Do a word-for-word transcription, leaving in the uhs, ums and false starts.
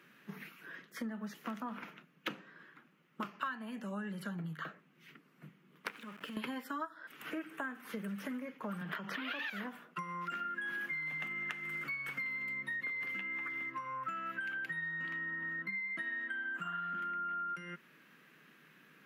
지내고 싶어서 막판에 넣을 예정입니다. 이렇게 해서 일단 지금 챙길 거는 다 챙겼고요.